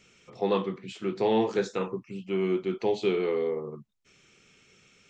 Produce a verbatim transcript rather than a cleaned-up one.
prendre un peu plus le temps, rester un peu plus de, de temps euh,